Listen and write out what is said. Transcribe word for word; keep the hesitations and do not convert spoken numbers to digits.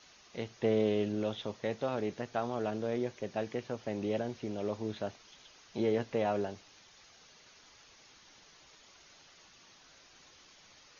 Este, los objetos, ahorita estábamos hablando de ellos, ¿qué tal que se ofendieran si no los usas? Y ellos te hablan.